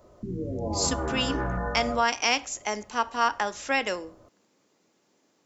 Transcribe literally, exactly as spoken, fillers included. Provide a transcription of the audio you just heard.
Supreme, N Y X and Papa Alfredo